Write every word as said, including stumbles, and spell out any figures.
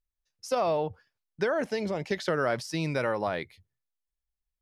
So there are things on Kickstarter I've seen that are like